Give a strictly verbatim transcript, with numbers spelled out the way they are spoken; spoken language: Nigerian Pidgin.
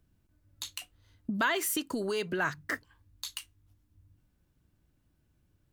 Bicycle wey black.